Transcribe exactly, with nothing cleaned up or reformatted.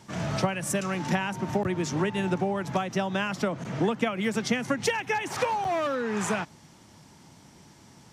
Tried a centering pass before he was ridden into the boards by Del Mastro. Look out, here's a chance for Xhekaj, scores!